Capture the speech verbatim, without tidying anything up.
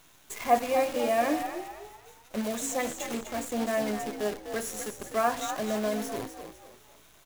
It's heavier here and more centrally pressing down into the bristles of the brush, and then I'm sort of